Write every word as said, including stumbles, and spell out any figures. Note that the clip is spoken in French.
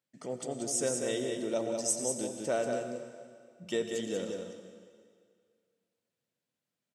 du canton de Cernay et de l'arrondissement de Thann-Guebwiller.